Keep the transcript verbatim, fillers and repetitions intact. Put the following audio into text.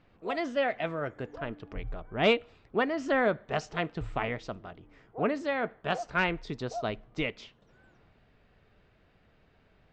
When is there ever a good time to break up, right? When is there a best time to fire somebody? When is there a best time to just like ditch?